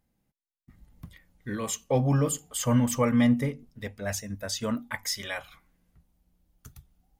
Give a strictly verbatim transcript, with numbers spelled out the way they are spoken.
Los óvulos son usualmente de placentación axilar.